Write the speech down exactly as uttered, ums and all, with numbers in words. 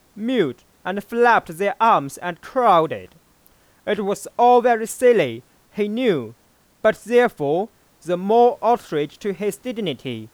mewed, and flapped their arms and crowded. It was all very silly, he knew, but therefore the more outrage to his dignity